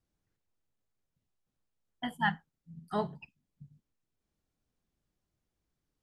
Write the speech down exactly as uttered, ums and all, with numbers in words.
Exacto. Ok.